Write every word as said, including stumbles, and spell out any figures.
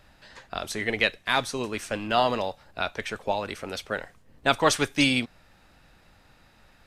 Um, so you're going to get absolutely phenomenal uh, picture quality from this printer. Now, of course, with the